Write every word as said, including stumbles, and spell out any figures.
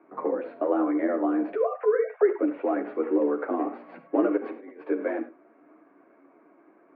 of course, allowing airlines to operate frequent flights with lower costs. One of its biggest advantages